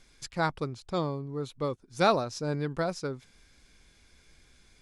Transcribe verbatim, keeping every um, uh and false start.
Kaplan's tone was both zealous and impressive.